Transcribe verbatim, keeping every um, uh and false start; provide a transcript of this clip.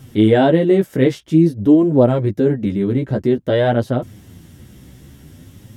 Arla fresh चीज दोन वरां भितर डिलिव्हरी खातीर तयार आसा?